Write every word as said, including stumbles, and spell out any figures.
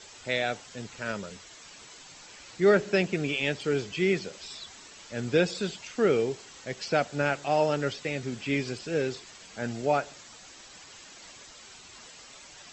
have in common? You are thinking the answer is Jesus. And this is true, except not all understand who Jesus is and what